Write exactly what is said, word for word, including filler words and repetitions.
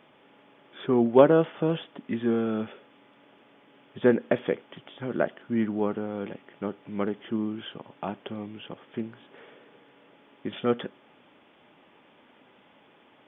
So water first is a is an effect. It's not like real water, like not molecules or atoms or things. It's not